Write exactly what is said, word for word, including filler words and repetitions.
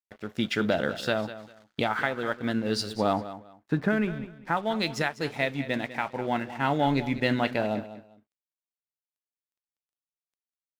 feature better. So, yeah, I highly recommend those as well. So, Tony, how long exactly have you been at Capital One, and how long have you been like a